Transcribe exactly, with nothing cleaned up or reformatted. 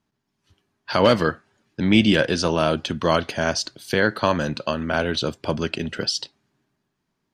However, the media is allowed to broadcast fair comment on matters of public interest.